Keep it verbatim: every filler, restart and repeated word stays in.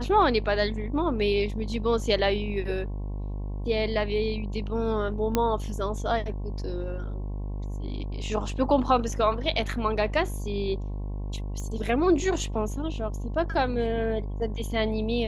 Franchement, on n'est pas dans le jugement, mais je me dis, bon, si elle a eu, euh, si elle avait eu des bons euh, moments en faisant ça, écoute, euh, c'est- genre, je peux comprendre, parce qu'en vrai, être mangaka, c'est c'est vraiment dur, je pense, hein, genre, c'est pas comme euh, les autres dessins animés.